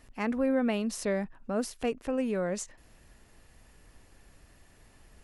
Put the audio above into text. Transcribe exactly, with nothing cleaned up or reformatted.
And we remain, sir, most faithfully yours,